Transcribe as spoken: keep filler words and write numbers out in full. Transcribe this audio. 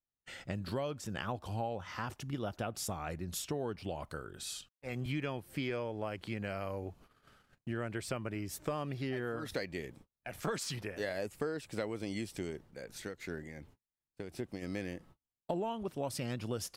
And drugs and alcohol have to be left outside in storage lockers. And you don't feel like, you know, you're under somebody's thumb here? At first I did. At first you did? Yeah, at first, because I wasn't used to it, that structure again. So it took me a minute. Along with Los Angeles